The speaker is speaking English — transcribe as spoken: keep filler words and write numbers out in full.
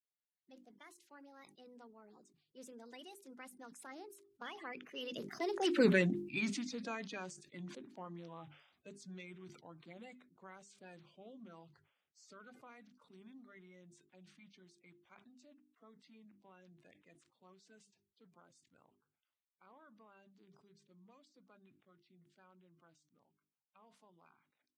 Make the best formula in the world. Using the latest in breast milk science, ByHeart created a clinically proven, easy-to-digest infant formula that's made with organic, grass-fed whole milk, certified clean ingredients, and features a patented protein blend that gets closest to breast milk. Our blend includes the most abundant protein found in breast milk, alpha-lac,